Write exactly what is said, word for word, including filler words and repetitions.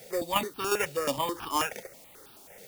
for one third of the hosts on